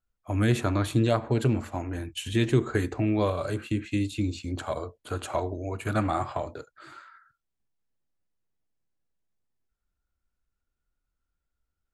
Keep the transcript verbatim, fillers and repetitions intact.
我没想到新加坡这么方便，直接就可以通过 A P P 进行炒这炒股，我觉得蛮好的。